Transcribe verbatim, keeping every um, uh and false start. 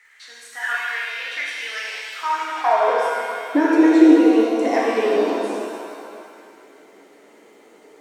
To help creators feel like calming hollows, not to mention unique to everyday moments.